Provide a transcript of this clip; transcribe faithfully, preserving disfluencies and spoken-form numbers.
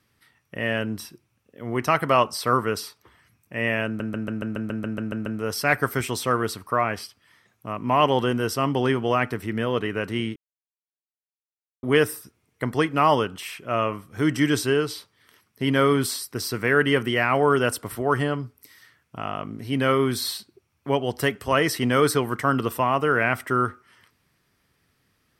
And we talk about service and the sacrificial service of Christ, uh, modeled in this unbelievable act of humility that he, with complete knowledge of who Judas is, he knows the severity of the hour that's before him. Um, he knows what will take place. He knows he'll return to the Father after